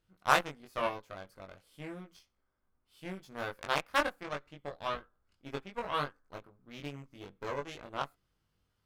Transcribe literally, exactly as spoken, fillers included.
I think Yusuf Tribe's got a huge, huge nerf, and I kind of feel like people aren't, either people aren't, like, reading the ability enough,